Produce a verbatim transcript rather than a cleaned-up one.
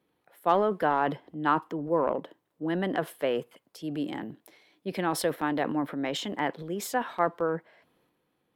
Follow God, not the world. Women of Faith, T B N. You can also find out more information at lisa harper